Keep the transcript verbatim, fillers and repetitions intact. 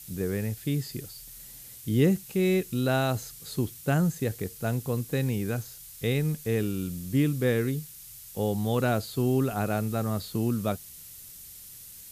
de beneficios. Y es que las sustancias que están contenidas en el bilberry o mora azul, arándano azul,